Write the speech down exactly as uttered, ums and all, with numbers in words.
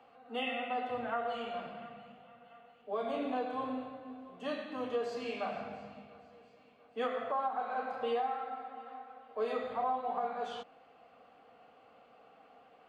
نعمة عظيمة ومنة جد جسيمة يعطاها الأتقياء ويحرمها الأشقياء.